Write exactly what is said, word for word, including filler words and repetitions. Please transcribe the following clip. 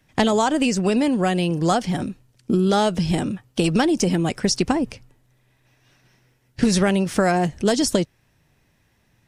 And a lot of these women running love him, love him, gave money to him, like Christy Pike, who's running for a legislature.